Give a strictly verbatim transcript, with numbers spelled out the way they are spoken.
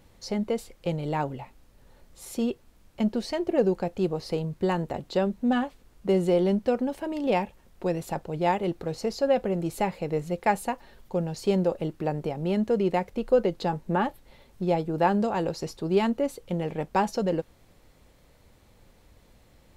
docentes en el aula. Si en tu centro educativo se implanta Jump Math, desde el entorno familiar puedes apoyar el proceso de aprendizaje desde casa conociendo el planteamiento didáctico de Jump Math y ayudando a los estudiantes en el repaso de los